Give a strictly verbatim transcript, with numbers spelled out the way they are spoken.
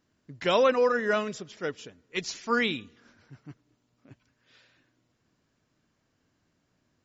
Go and order your own subscription. It's free.